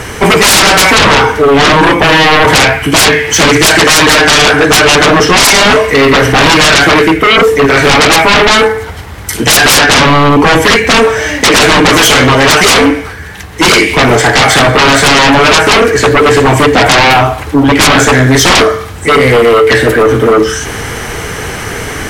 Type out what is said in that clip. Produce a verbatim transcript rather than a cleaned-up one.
un grupo, o sea, tú solicitas que te den de alta como usuario, eh, pues valida la solicitud, entras en la plataforma, das de alta un conflicto, entras en un proceso de moderación y cuando se acaba, se aprueba esa moderación, ese, ese conflicto acaba publicándose en el visor, eh, que es lo que vosotros